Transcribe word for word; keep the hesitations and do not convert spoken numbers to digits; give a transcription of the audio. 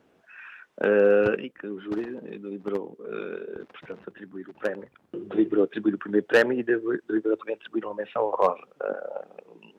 uh, e que o júri deliberou, uh, portanto, atribuir o prémio, deliberou atribuir o primeiro prémio e deliberou também atribuir uma menção honrosa. Uh,